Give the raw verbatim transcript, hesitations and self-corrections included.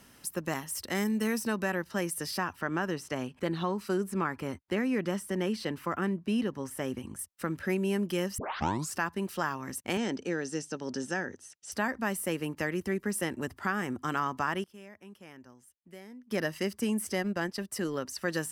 It's the best, and there's no better place to shop for Mother's Day than Whole Foods Market. They're your destination for unbeatable savings. From premium gifts, stopping flowers, and irresistible desserts. Start by saving thirty-three percent with Prime on all body care and candles. Then get a fifteen-stem bunch of tulips for just